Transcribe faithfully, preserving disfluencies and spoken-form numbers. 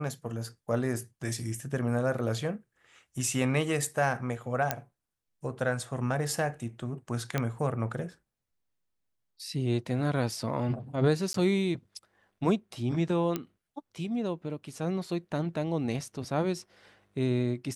por las cuales decidiste terminar la relación, y si en ella está mejorar o transformar esa actitud, pues qué mejor, ¿no crees? Sí, tienes razón. A veces soy muy tímido, no tímido, pero quizás no soy tan, tan honesto, ¿sabes? Eh,